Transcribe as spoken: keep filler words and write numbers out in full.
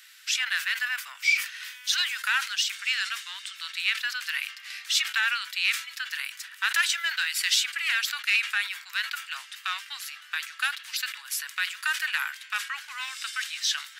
Që janë e vendeve bosh. Çdo gjykatë në Shqipëri dhe në botë do t'i jepte të drejtë. Shqiptarët do t'i jepnin të drejtë. Ata që mendojnë se Shqipëria është okay pa një kuvend të plotë, pa opozitë, pa gjykatë kushtetuese, pa gjykatë të lartë, pa prokuror të përgjithshëm,